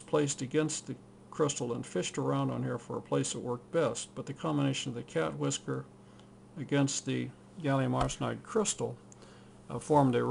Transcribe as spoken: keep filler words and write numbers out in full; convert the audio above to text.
placed against the crystal and fished around on here for a place that worked best, but the combination of the cat whisker against the gallium arsenide crystal uh, formed a